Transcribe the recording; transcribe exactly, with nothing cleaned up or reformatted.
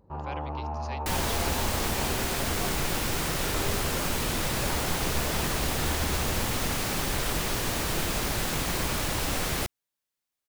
värvikihti sain.